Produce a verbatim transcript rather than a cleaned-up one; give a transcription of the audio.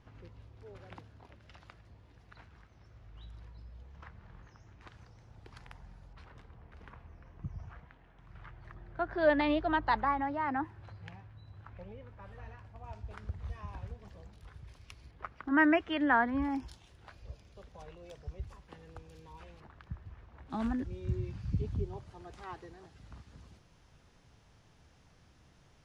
ติดโป้กันก็คือในนี้ก็มาตัดได้เนาะหญ้าเนาะตรงนี้มันตัดไม่ได้แล้วเพราะว่ามันเป็นหญ้าลูกผสมมันไม่กินเหรอนี่ไงก็ปล่อยลุยอะผมไม่ตัดมันมันน้อยอ๋อมันมีพริกขี้นกธรรมชาติด้วยนั่น